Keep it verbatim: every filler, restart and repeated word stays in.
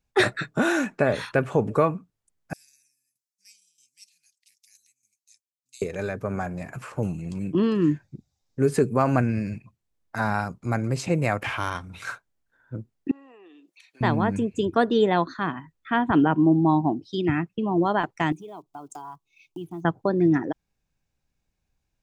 แต่แต่ผมก็เกตอะไรประมาณเนี้ยผมอืมรู้สึกว่ามันอ่ามันไม่ใช่แนวทาง อืม อืแต่ว่ามจริงๆก็ดีแล้วค่ะถ้าสำหรับมุมมองของพี่นะพี่มองว่าแบบการที่เราเราจะมีแฟนสักคนหนึ่งอ่ะ